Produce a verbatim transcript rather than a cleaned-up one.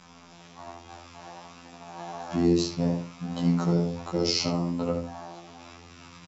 песня дикая кошандра.